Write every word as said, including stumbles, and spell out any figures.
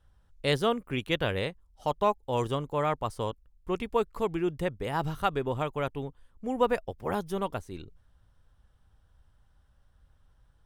এজন ক্ৰিকেটাৰে শতক অৰ্জন কৰাৰ পাছত প্ৰতিপক্ষৰ বিৰুদ্ধে বেয়া ভাষা ব্যৱহাৰ কৰাটো মোৰ বাবে অপৰাধজনক আছিল।